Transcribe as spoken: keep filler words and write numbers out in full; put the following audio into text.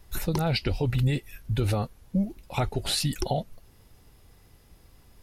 Le personnage de Robinet devint ou raccourci en